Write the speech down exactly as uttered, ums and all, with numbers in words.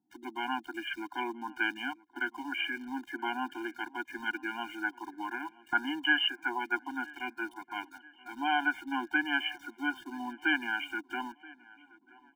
Banatele și localul Muntenia, precum și în munții Banatului, Carpații Meridional și de Corborea, va ninge și se va depune strat de zăpadă. Mai ales în Oltenia și sud-vestul Muntenia așteptăm